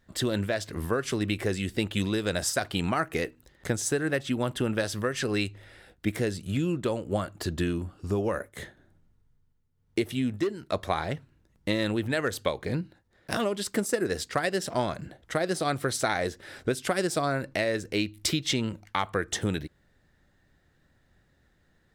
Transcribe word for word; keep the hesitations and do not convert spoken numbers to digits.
to invest virtually because you think you live in a sucky market. Consider that you want to invest virtually because you don't want to do the work. If you didn't apply and we've never spoken, I don't know, just consider this. Try this on. Try this on for size. Let's try this on as a teaching opportunity.